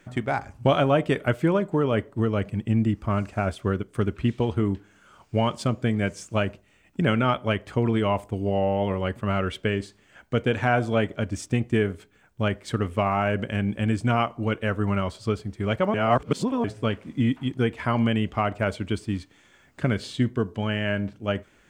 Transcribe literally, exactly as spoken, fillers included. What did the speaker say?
too bad. Well, I like it. I feel like we're like we're like an indie podcast where the, for the people who want something that's like, you know, not like totally off the wall or like from outer space, but that has like a distinctive like sort of vibe and and is not what everyone else is listening to. Like I'm like you, you, like how many podcasts are just these kind of super bland, like